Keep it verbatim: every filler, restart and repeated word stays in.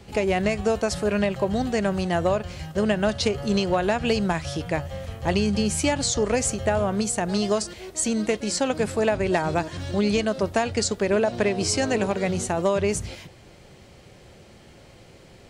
Y anécdotas fueron el común denominador de una noche inigualable y mágica. Al iniciar su recitado a Mis amigos, sintetizó lo que fue la velada, un lleno total que superó la previsión de los organizadores.